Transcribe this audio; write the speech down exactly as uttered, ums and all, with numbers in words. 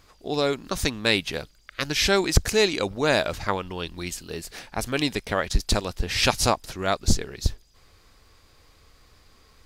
although nothing major, and the show is clearly aware of how annoying Weasel is, as many of the characters tell her to shut up throughout the series.